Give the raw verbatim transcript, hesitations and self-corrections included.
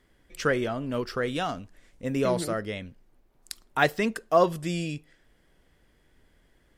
Trae Young, no Trae Young in the mm-hmm. All-Star game. I think of the